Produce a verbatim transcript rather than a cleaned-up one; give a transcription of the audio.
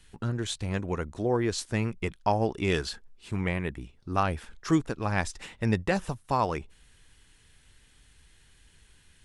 understand what a glorious thing it all is. Humanity, life, truth at last, and the death of folly.